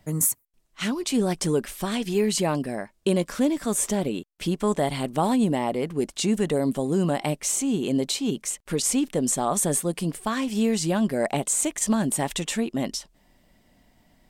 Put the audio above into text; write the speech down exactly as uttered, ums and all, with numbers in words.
How would you like to look five years younger? In a clinical study, people that had volume added with Juvederm Voluma X C in the cheeks perceived themselves as looking five years younger at six months after treatment.